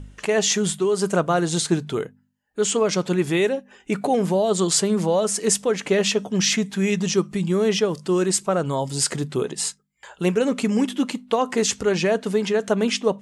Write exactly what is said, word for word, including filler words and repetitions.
Cast Os doze Trabalhos do Escritor. Eu sou a J. Oliveira e, com voz ou sem voz, esse podcast é constituído de opiniões de autores para novos escritores. Lembrando que muito do que toca este projeto vem diretamente do